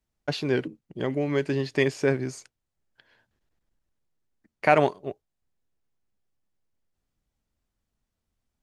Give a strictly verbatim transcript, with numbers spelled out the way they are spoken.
Faxineiro. Em algum momento a gente tem esse serviço. Cara, um- um-